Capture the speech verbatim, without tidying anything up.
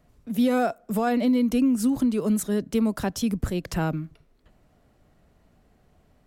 Wir wollen in den Dingen suchen, die unsere Demokratie geprägt haben.